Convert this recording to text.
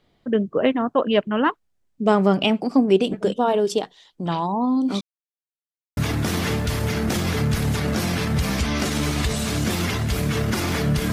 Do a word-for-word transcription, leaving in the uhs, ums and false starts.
Đừng cưỡi nó, tội nghiệp nó lắm. Vâng vâng, em cũng không ý định cưỡi voi đâu chị ạ. Nó Ừ.